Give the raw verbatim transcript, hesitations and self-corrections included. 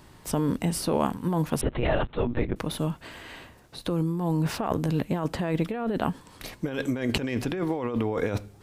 som är så mångfacetterat och bygger på så stor mångfald i allt högre grad idag. Men, men kan inte det vara då ett